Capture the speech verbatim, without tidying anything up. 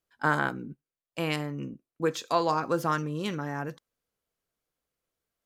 Um, and which a lot was on me and my attitude.